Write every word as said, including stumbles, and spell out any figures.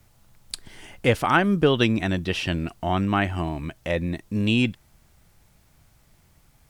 If I'm building an addition on my home and need